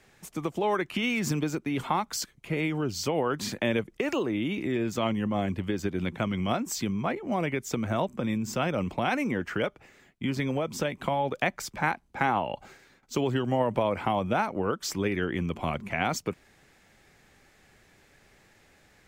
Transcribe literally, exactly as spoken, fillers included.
To the Florida Keys and visit the Hawks Cay Resort. And if Italy is on your mind to visit in the coming months, you might want to get some help and insight on planning your trip using a website called Expat Pal. So we'll hear more about how that works later in the podcast. But